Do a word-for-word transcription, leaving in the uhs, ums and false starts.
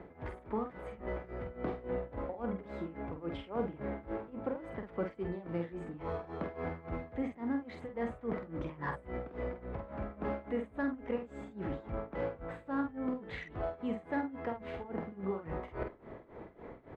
в спорте, в отдыхе, в учебе и просто в повседневной жизни. Ты становишься доступным для нас. Ты самый красивый, самый лучший и самый комфортный город.